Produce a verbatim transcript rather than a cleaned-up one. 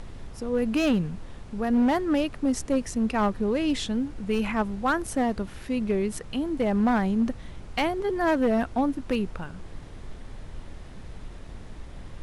So again, when men make mistakes in calculation, they have one set of figures in their mind and another on the paper.